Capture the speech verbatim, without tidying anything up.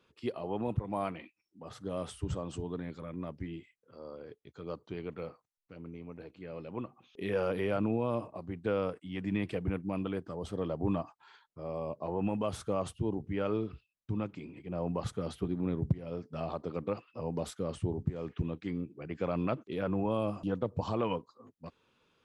කි අවම ප්‍රමාණය බස් ගාස්තු සංශෝධනය කරන්න අපි එකගත්වයකට පැමිණීමට හැකියාව ලැබුණා. ඒ ඒ අනුව අපිට ඊයේ දිනේ කැබිනට් මණ්ඩලයේ අවසර ලැබුණා අවම බස් ගාස්තුව රුපියල් තුනකින් ඒ කියන්නේ අවම බස් ගාස්තුව තිබුණේ රුපියල් දහහතකට අවම බස් ගාස්තුව රුපියල් තුනකින් වැඩි කරන්නත් ඒ අනුව ඊට පහළවක